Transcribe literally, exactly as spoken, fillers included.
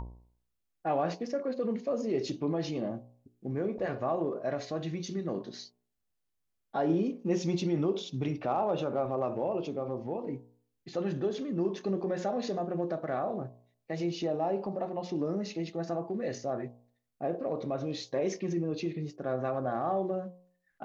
Ah, eu acho que isso é a coisa que todo mundo fazia. Tipo, imagina, o meu intervalo era só de vinte minutos. Aí, nesses vinte minutos, brincava, jogava lá bola, jogava vôlei. E só nos dois minutos, quando começava a chamar para voltar para aula, que a gente ia lá e comprava o nosso lanche, que a gente começava a comer, sabe? Aí pronto, mais uns dez, quinze minutinhos que a gente atrasava na aula.